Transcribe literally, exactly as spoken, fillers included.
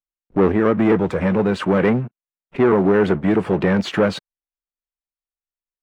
Will Hira be able to handle this wedding? Hira wears a beautiful dance dress.